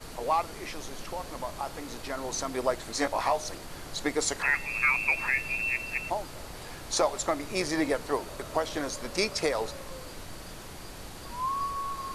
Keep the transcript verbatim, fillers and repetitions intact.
A lot of the issues he's talking about are things the General Assembly likes. For example, housing. Speaker Sakharov. So it's going to be easy to get through. The question is the details.